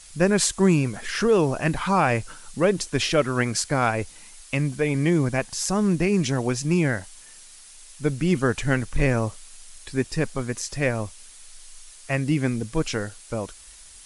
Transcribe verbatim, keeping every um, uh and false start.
Then a scream, shrill and high, rent the shuddering sky, and they knew that some danger was near. The beaver turned pale to the tip of its tail, and even the butcher felt